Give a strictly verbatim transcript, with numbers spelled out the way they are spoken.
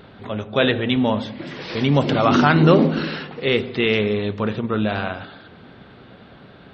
con los cuales venimos, venimos trabajando, este, por ejemplo, la...